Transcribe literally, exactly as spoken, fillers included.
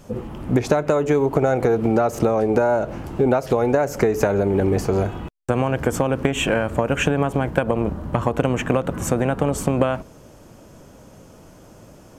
بیشتر توجه بکنن که نسل آینده نسل آینده است که این سرزمین میسازه. زمانی که سال پیش فارغ شدیم از مکتب به خاطر مشکلات اقتصادی نتونستم به